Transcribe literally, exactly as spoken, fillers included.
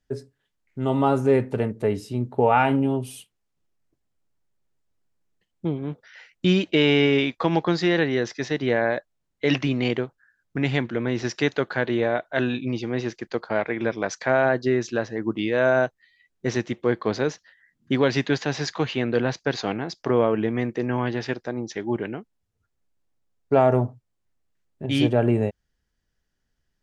no más de treinta y cinco años. Mm. ¿Y eh, cómo considerarías que sería el dinero? Un ejemplo, me dices que tocaría, al inicio me decías que tocaba arreglar las calles, la seguridad, ese tipo de cosas. Igual si tú estás escogiendo las personas, probablemente no vaya a ser tan inseguro, ¿no? Claro, esa Y sería la idea.